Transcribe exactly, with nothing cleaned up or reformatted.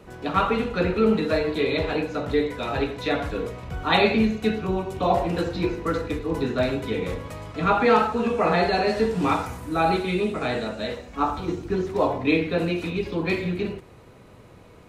यहाँ पे जो करिकुलम डिजाइन किया गया हर एक सब्जेक्ट का, हर एक चैप्टर आई आई टीज़ के थ्रू, टॉप इंडस्ट्री एक्सपर्ट्स के थ्रू डिजाइन किया गया है। यहाँ पे आपको जो पढ़ाया जा रहा है सिर्फ मार्क्स लाने के लिए नहीं पढ़ाया जाता है, आपकी स्किल्स को अपग्रेड करने के लिए, सो दैट यू कैन